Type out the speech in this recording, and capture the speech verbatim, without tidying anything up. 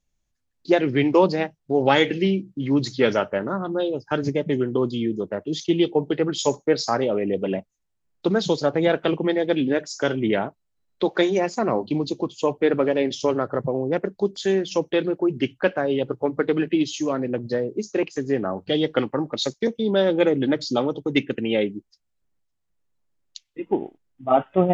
यार विंडोज है वो वाइडली यूज किया जाता है ना, हमें हर जगह पे विंडोज ही यूज होता है, तो इसके लिए कॉम्पिटेबल सॉफ्टवेयर सारे अवेलेबल है। तो मैं सोच रहा था कि यार कल को मैंने अगर लिनक्स कर लिया तो कहीं ऐसा ना हो कि मुझे कुछ सॉफ्टवेयर वगैरह इंस्टॉल ना कर पाऊँ, या फिर कुछ सॉफ्टवेयर में कोई दिक्कत आए, या फिर कॉम्पेटेबिलिटी इश्यू आने लग जाए, इस तरह की चीजें ना हो। क्या ये कंफर्म कर सकते हो कि मैं अगर लिनक्स लाऊंगा तो कोई दिक्कत नहीं आएगी? देखो, बात तो है